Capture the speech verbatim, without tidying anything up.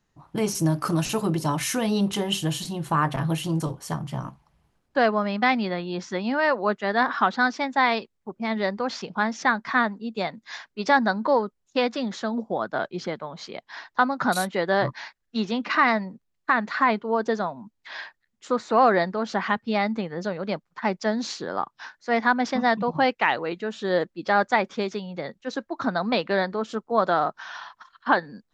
类型的，可能是会比较顺应真实的事情发展和事情走向这样。对，我明白你的意思，因为我觉得好像现在普遍人都喜欢像看一点比较能够贴近生活的一些东西，他们可能觉得已经看看太多这种说所有人都是 happy ending 的这种有点不太真实了，所以他们现在都会改为就是比较再贴近一点，就是不可能每个人都是过得很